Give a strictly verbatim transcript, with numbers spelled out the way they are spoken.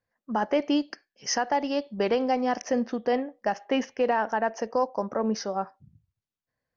Batetik, esatariek beren gain hartzen zuten gasteizkera garatzeko konpromisoa.